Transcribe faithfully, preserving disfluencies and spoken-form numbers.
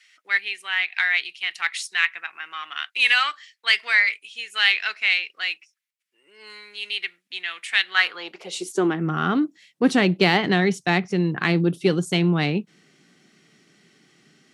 where he's like, all right, you can't talk smack about my mama, you know, like where he's like, okay, like mm, you need to, you know, tread lightly because she's still my mom, which I get and I respect. And I would feel the same way.